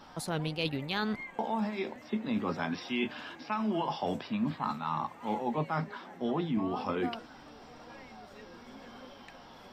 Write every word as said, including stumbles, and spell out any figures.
上面嘅原因。我喺悉尼嗰陣時生活好平凡啊，我我覺得我要去。